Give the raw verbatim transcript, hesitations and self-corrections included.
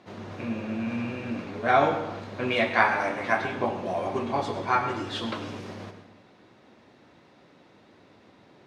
อืมแล้วมันมีอาการอะไรไหมครับที่บ่งบอกว่าคุณพ่อสุขภาพไม่ดีช่วงนี้